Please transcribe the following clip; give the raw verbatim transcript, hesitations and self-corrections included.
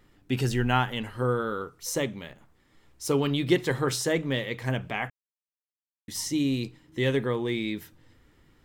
because you're not in her segment. So when you get to her segment, it kind of back. You see the other girl leave.